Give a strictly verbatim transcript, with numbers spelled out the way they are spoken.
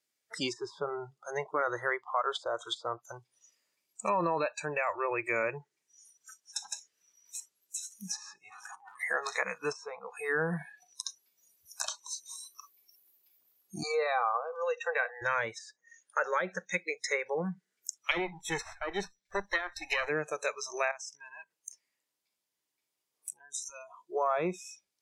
pieces from, I think, one of the Harry Potter sets or something. Oh no, that turned out really good. Let's see, come over here and look at it this angle here. Yeah, it really turned out nice. I like the picnic table. I didn't just, I just put that together. I thought that was the last minute. There's the wife.